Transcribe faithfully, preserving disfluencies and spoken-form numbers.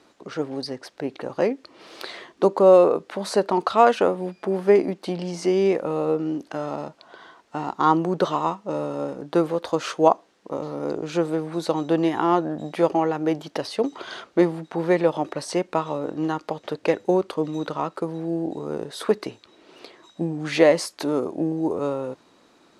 je vous expliquerai. Donc euh, pour cet ancrage, vous pouvez utiliser euh, euh, un moudra euh, de votre choix. Euh, je vais vous en donner un durant la méditation, mais vous pouvez le remplacer par euh, n'importe quel autre mudra que vous euh, souhaitez, ou geste, ou euh,